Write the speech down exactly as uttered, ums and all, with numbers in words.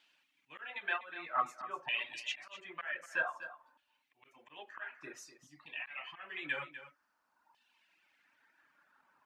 Learning a melody on steel pan is challenging by itself. With a little practice, you can add a harmony note